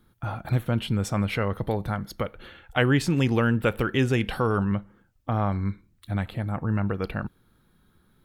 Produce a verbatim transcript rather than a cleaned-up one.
uh, and I've mentioned this on the show a couple of times, but I recently learned that there is a term, um, and I cannot remember the term.